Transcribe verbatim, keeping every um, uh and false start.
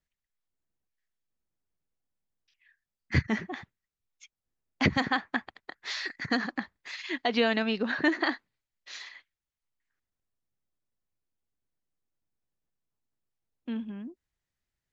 Ayuda a un amigo. Ujú.